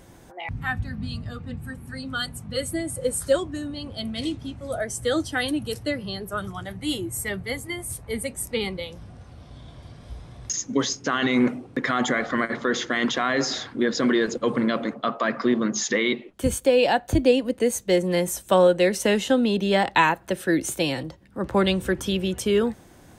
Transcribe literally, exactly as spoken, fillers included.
After being open for three months, business is still booming and many people are still trying to get their hands on one of these. So business is expanding. We're signing the contract for my first franchise. We have somebody that's opening up up by Cleveland State. To stay up to date with this business, follow their social media at The Fruit Stand. Reporting for T V two,